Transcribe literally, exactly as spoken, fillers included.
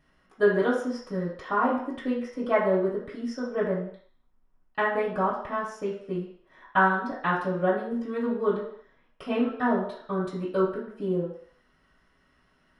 The little sister tied the twigs together with a piece of ribbon, and they got past safely, and, after running through the wood, came out onto the open field.